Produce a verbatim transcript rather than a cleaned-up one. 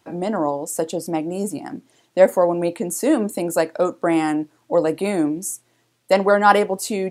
minerals such as magnesium. Therefore, when we consume things like oat bran or legumes, then we're not able to